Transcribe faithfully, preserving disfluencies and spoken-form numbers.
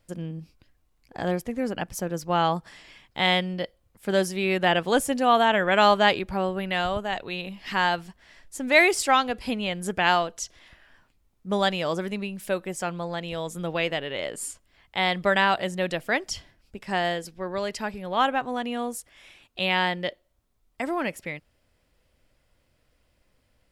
and I think there was an episode as well. And for those of you that have listened to all that or read all of that, you probably know that we have some very strong opinions about millennials, everything being focused on millennials and the way that it is. And burnout is no different, because we're really talking a lot about millennials, and everyone experiences.